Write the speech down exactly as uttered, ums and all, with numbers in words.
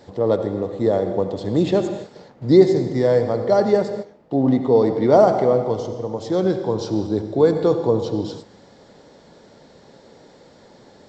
mostrar la tecnología en cuanto a semillas, diez entidades bancarias, público y privadas, que van con sus promociones, con sus descuentos, con sus